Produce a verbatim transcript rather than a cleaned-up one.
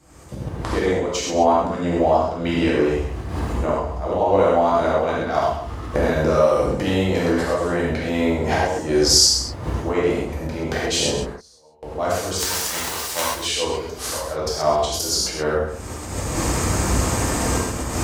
getting what you want when you want immediately. You know, I want what I want and I want it now. And uh, being in recovery and being healthy is waiting and being patient. So my first instinct was fuck this show, get the fuck out of town, just disappear.